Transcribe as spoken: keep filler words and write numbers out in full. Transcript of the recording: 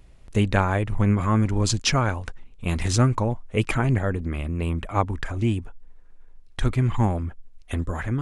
They died when Muhammad was a child, and his uncle, a kind-hearted man named Abu Talib, took him home and brought him up.